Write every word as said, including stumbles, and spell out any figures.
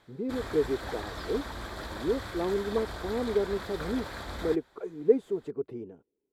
मेरो क्रेडिट कार्डले यस लाउन्जमा काम गर्नेछ भनी मैले कहिल्यै सोचेको थिइनँ।